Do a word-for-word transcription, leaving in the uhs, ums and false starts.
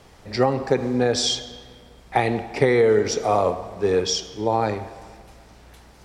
drunkenness and cares of this life.